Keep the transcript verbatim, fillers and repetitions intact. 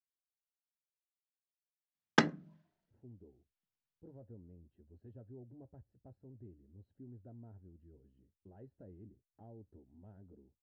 Fundou. Provavelmente você já viu alguma participação dele nos filmes da Marvel de hoje. Lá está ele, alto, magro,